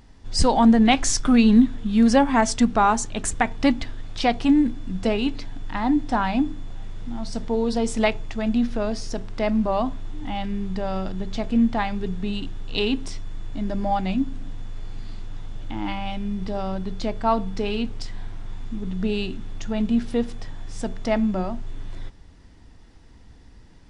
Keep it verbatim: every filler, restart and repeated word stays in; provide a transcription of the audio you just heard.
So on the next screen, user has to pass expected check-in date and time. Now suppose I select twenty-first September and uh, the check-in time would be eight in the morning, and uh, the checkout date would be twenty-fifth September.